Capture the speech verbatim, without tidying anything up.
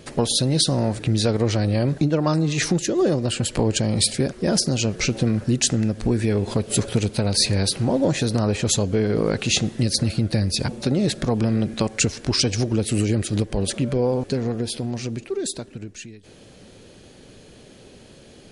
w Polsce nie są jakimś zagrożeniem i normalnie dziś funkcjonują w naszym społeczeństwie. Jasne, że przy tym licznym napływie uchodźców, który teraz jest, mogą się znaleźć osoby o jakichś niecnych intencjach. To nie jest problem to, czy wpuszczać w ogóle cudzoziemców do Polski, bo terrorystą może być turysta, który przyjedzie.